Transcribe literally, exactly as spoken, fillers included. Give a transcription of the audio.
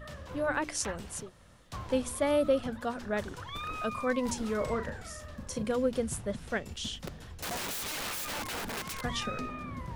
Your Excellency, they say they have got ready, according to your orders, to go against the French. Treachery.